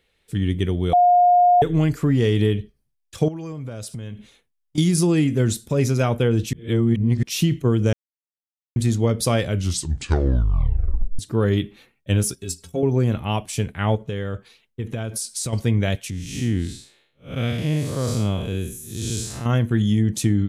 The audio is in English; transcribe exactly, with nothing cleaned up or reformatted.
for you to get a wheel. Get one created, total investment. Easily, there's places out there that you, it would be cheaper than Ramsey's website. I just am telling you, it's great, and it's, it's totally an option out there if that's something that you use. Uh, it's time for you to